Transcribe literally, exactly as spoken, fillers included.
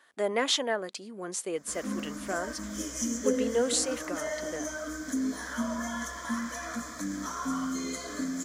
Their nationality, once they had set foot in France, would be no safeguard to them.